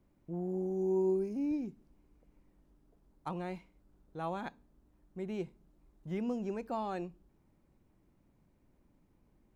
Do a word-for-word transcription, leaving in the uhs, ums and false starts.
อุ้ยเอาไงเราอะไม่ดียิ้มมึงยิ้มไว้ก่อน